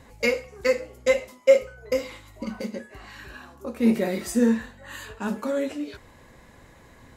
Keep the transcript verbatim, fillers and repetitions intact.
Eh, eh, eh, eh, eh. Okay, guys, uh, I'm currently